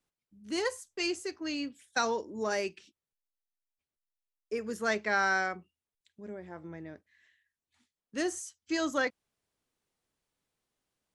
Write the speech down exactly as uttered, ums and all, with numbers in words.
this basically felt like it was like uh what do I have in my note? This feels like